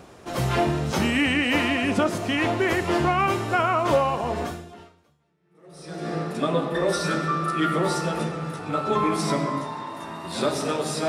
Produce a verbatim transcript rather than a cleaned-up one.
Jesus, keep me from now on. Malo prosím i prosím na ulicu, zastal se